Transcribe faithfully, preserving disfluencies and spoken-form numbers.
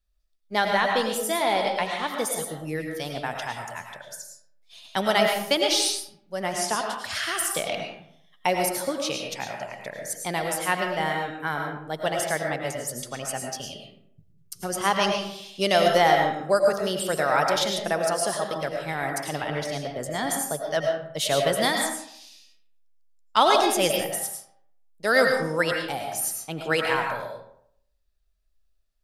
Now, that being said, I have this like weird thing about child actors. And when I finished, when I stopped casting, I was coaching child actors, and I was having them, um, like when I started my business in twenty seventeen. I was having, you know, them work with me for their auditions, but I was also helping their parents kind of understand the business, like the, the show business. All I can say is this. There are great eggs and great apples